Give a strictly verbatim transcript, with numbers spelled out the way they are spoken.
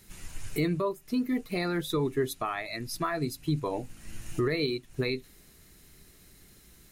In both Tinker Tailor Soldier Spy and Smiley's People, Reid played